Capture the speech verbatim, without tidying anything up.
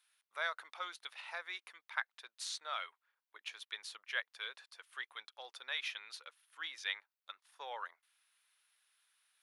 They are composed of heavy, compacted snow, which has been subjected to frequent alternations of freezing and thawing.